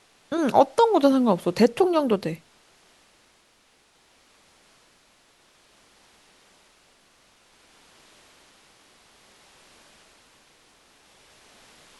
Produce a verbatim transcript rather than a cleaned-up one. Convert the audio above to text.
응, 어떤 것도 상관없어. 대통령도 돼.